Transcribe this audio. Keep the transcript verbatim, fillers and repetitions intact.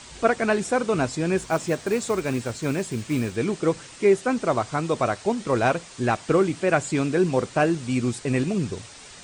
para canalizar donaciones hacia tres organizaciones sin fines de lucro que están trabajando para controlar la proliferación del mortal virus en el mundo.